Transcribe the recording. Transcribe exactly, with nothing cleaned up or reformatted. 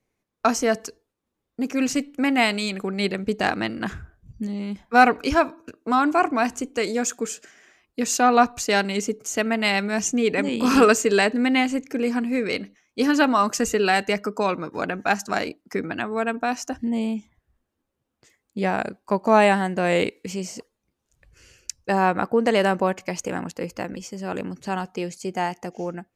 asiat, ne kyllä sitten menee niin, kuin niiden pitää mennä. Niin. Var, ihan, mä oon varma, että sitten joskus, jos saa lapsia, niin sit se menee myös niiden niin. kohdalla silleen, että ne menee sitten kyllä ihan hyvin. Ihan sama, onko se silleen, että tiedätkö kolmen vuoden päästä vai kymmenen vuoden päästä. Niin. Ja koko ajanhan toi, siis ää, mä kuuntelin jotain podcastia, mä en muista yhtään missä se oli, mutta sanottiin just sitä, että kun